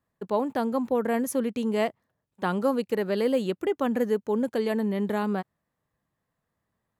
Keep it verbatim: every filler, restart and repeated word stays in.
பவுன் தங்கம் போடுறேன்னு சொல்லிட்டீங்க, தங்கம் விக்கிற விலையில எப்படி பண்றது பொண்ணு கல்யாணம் நின்றாம?